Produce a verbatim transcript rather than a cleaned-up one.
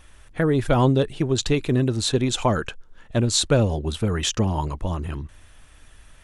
Harry found that he was taken into the city's heart, and a spell was very strong upon him.